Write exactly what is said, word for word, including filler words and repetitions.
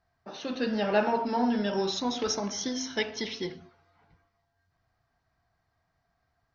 Pour soutenir l'amendement numéro cent soixante-six rectifié.